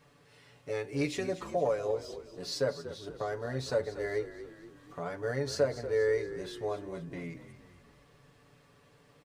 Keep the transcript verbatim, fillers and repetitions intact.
And each of the coils is separate. This is a primary and secondary. Primary and secondary. This one would be